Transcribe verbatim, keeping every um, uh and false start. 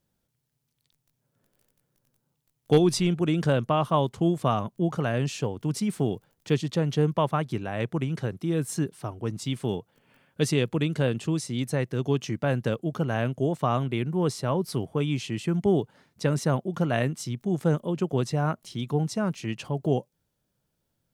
国务卿布林肯八号突访乌克兰首都基辅，这是战争爆发以来布林肯第二次访问基辅。而且布林肯出席在德国举办的乌克兰国防联络小组会议时宣布，将向乌克兰及部分欧洲国家提供价值超过